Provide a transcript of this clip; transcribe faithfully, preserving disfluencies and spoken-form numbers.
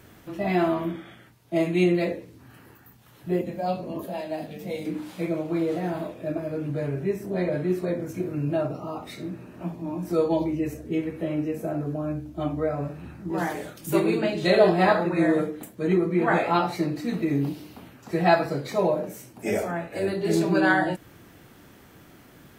town, and then that that developer gonna find out that hey, they're gonna weigh it out. Am I gonna do better this way or this way? But it's giving another option. Uh-huh. So it won't be just everything just under one umbrella. Right. So they, we make sure they don't have to do it, but it would be a right. good option to do to have us a choice. Yeah. That's right. In addition, mm-hmm. with our